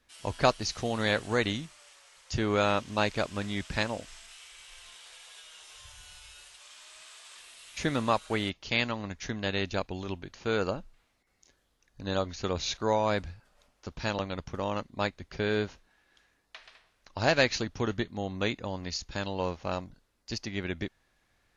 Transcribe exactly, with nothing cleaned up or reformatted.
I'll cut this corner out ready to uh, make up my new panel. Trim them up where you can. I'm going to trim that edge up a little bit further, and then I can sort of scribe the panel I'm going to put on it, make the curve. I have actually put a bit more meat on this panel of um, just to give it a bit